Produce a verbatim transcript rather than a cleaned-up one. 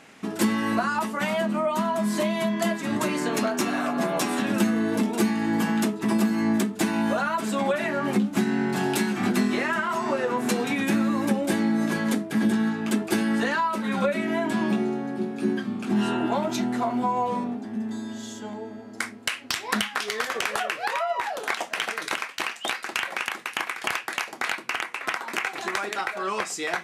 My friends were all saying that you're wasting my time on too. But I'm still waiting. Yeah, I'm waiting for you. Say I'll be waiting. So won't you come home soon? Did you write that for us, yeah?